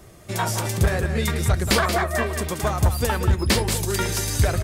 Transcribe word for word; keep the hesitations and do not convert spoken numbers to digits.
Mad at me cause I can finally afford to provide my family with groceries. Gotta